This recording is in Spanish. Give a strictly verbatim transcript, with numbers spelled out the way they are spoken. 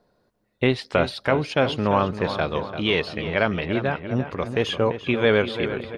Estas causas no han cesado y es en gran medida un proceso irreversible.